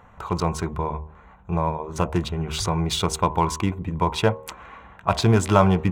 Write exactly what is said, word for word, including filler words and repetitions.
chodzących, bo no, za tydzień już są Mistrzostwa Polski w beatboxie. A czym jest dla mnie beatbox?